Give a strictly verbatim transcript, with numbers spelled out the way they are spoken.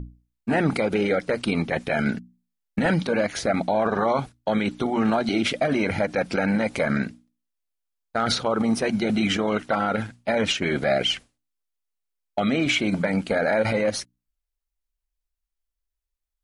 Nem kevés a tekintetem. Nem törekszem arra, ami túl nagy és elérhetetlen nekem. százharmincegyedik Zsoltár, első vers. A mélységben kell elhelyezkedni,